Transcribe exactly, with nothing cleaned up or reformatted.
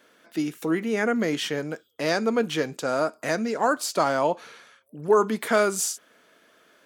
the three D animation and the magenta and the art style were because